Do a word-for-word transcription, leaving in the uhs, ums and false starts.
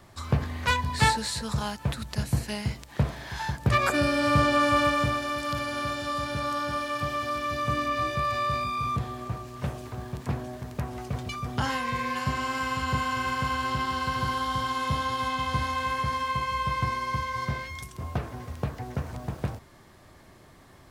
Ce sera tout à fait